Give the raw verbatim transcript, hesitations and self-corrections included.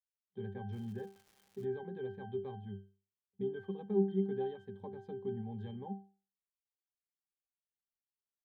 de l'affaire Johnny Depp et désormais de l'affaire Depardieu. Mais il ne faudrait pas oublier que derrière ces trois personnes connues mondialement,